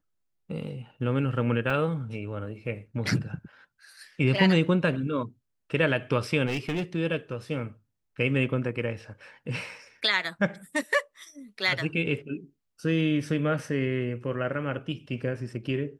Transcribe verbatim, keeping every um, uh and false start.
eh, lo menos remunerado y bueno, dije música. Y después me Claro. di cuenta que no, que era la actuación. Y dije, voy a estudiar actuación. Que ahí me di cuenta que era esa. Claro, Así claro. que estu- soy, soy más eh, por la rama artística, si se quiere.